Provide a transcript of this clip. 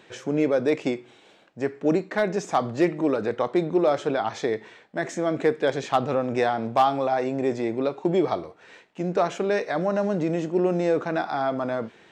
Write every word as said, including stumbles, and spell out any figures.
শুনি বা দেখি যে পরীক্ষার যে সাবজেক্টগুলো যে টপিকগুলো আসলে আসে ম্যাক্সিমাম ক্ষেত্রে আসে সাধারণ জ্ঞান, বাংলা, ইংরেজি, এগুলো খুবই ভালো, কিন্তু আসলে এমন এমন জিনিসগুলো নিয়ে ওখানে মানে